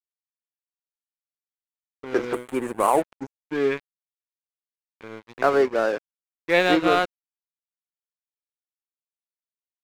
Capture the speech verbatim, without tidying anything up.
Äh, geht es überhaupt nicht? Nee. Äh, Aber egal. General.